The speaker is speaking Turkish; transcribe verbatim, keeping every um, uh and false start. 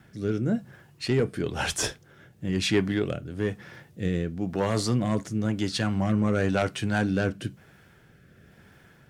larını şey yapıyorlardı. Yaşayabiliyorlardı ve e, bu boğazın altından geçen Marmaraylar, tüneller, tüp